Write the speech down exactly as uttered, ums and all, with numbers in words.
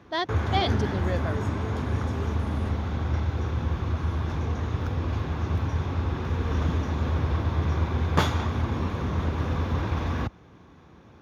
that bend in the river.